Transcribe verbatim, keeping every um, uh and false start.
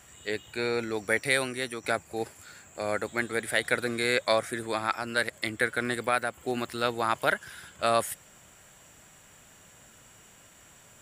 एक लोग बैठे होंगे जो कि आपको डॉक्यूमेंट वेरीफाई कर देंगे और फिर वहाँ अंदर एंटर करने के बाद आपको मतलब वहाँ पर